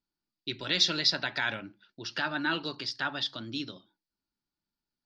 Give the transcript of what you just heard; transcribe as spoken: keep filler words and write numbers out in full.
Y por eso les atacaron. Buscaban algo que estaba escondido.